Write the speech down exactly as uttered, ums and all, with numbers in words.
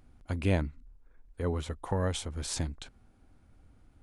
Again, there was a chorus of assent.